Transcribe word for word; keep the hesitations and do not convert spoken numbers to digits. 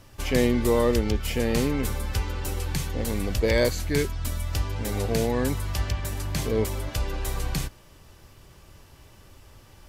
chain guard and the chain, and the basket and the horn. So